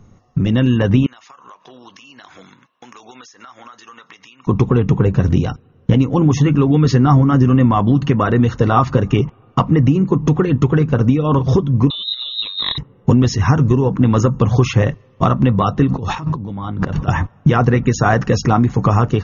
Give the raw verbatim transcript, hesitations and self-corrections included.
मिनल्लज़ीना फ़र्रक़ू दीनहुम, उन लोगों में से ना होना जिन्होंने अपने दीन को टुकड़े टुकड़े कर दिया, यानी उन मुशरिक लोगों में से ना होना जिन्होंने माबूद के बारे में इख्तिलाफ करके अपने दीन को टुकड़े टुकड़े कर दिया और खुद गुरु, उनमें से हर गुरु अपने मजहब पर खुश है और अपने बातिल को हक गुमान करता है। याद रहे कि इस आयत का इस्लामी फुकहा के